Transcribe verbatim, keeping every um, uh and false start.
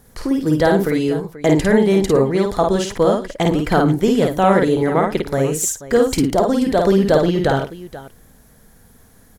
completely done for you and turn it into a real published book and become the authority in your marketplace, go to w w w dot